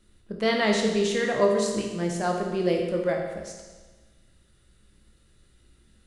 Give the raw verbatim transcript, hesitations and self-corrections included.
But then I should be sure to oversleep myself and be late for breakfast.